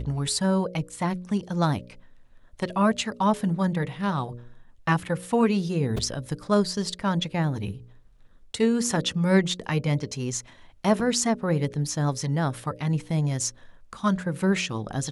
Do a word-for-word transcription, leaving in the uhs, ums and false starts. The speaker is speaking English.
were so exactly alike that Archer often wondered how, after forty years of the closest conjugality, two such merged identities ever separated themselves enough for anything as controversial as a